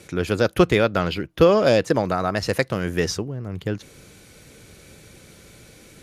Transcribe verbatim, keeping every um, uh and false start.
Là, je veux dire, tout est hot dans le jeu. T'as, euh, tu sais, bon, dans, dans Mass Effect, t'as un vaisseau hein, dans lequel tu